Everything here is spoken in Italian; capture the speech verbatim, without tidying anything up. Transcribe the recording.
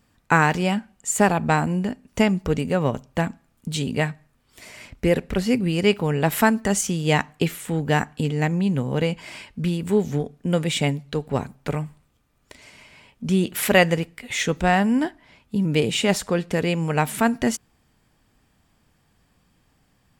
Aria, saraband, tempo di gavotta, giga, per proseguire con la fantasia e fuga in la minore B W V novecentoquattro. Di Frédéric Chopin invece ascolteremo la fantasia